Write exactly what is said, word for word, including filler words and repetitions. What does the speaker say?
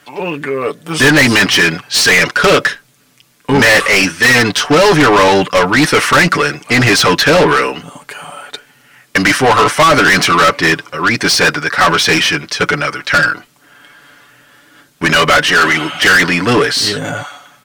Oh, God. Then they mention Sam Cooke Oof. met a then twelve-year-old Aretha Franklin in his hotel room. Oh, God. And before her father interrupted, Aretha said that the conversation took another turn. We know about Jerry, Jerry Lee Lewis. Yeah.